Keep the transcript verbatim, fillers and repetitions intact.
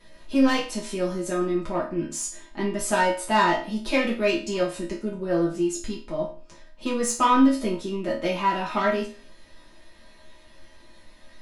He liked to feel his own importance, and besides that, he cared a great deal for the goodwill of these people. He was fond of thinking that they had a hearty